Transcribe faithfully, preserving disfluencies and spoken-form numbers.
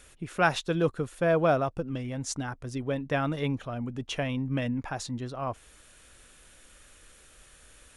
He flashed a look of farewell up at me and Snap as he went down the incline with the chained men passengers after.